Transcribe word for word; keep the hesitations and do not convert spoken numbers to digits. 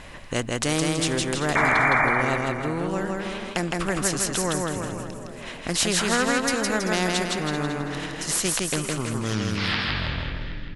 that the danger threatened her beloved ruler and Princess Dorothy, and she hurried to her magic room to seek information.